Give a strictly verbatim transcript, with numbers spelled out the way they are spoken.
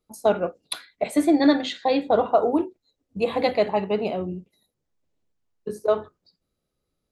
اتصرف. احساسي ان انا مش خايفه اروح اقول، دي حاجه كانت عجباني قوي. بالظبط.